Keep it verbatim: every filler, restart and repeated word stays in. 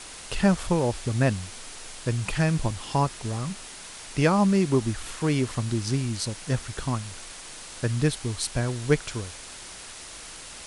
careful of your men, encamp on hard ground. The army will be free from disease of every kind, and this will spell victory.